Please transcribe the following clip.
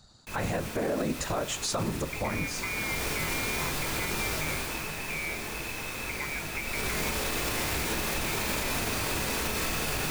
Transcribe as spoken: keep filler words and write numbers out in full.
I had barely touched some of the points.